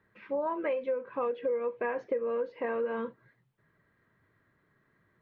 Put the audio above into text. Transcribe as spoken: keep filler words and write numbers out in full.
Four major cultural festivals held on